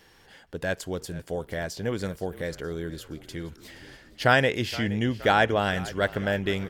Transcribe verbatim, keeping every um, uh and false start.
but that's what's in the forecast, and it was in the forecast earlier this week too. China issued new guidelines recommending